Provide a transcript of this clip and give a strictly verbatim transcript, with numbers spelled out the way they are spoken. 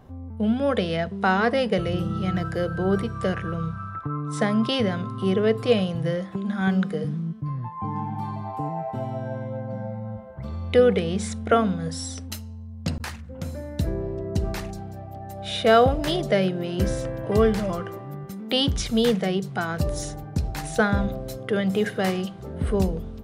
உம்முடைய பாதைகளை எனக்கு போதித்தருளும். சங்கீதம் இருபத்தி ஐந்து நான்கு. Today's promise. Show me thy ways, O Lord. Teach me thy paths. Psalm twenty-five four.